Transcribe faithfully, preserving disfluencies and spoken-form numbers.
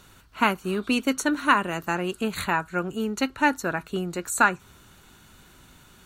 Heddiw bydd y tymheredd ar ei uchaf rhwng un deg pedwar ac un deg saith.